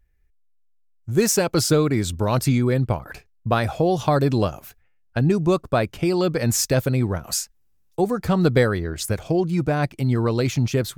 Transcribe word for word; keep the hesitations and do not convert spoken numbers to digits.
This episode is brought to you in part by Wholehearted Love, a new book by Caleb and Stephanie Rouse. Overcome the barriers that hold you back in your relationships